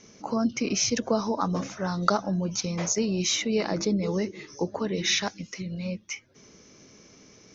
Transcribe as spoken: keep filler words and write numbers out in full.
konti ishyirwaho amafaranga umugenzi yishyuye agenewe gukoresha interineti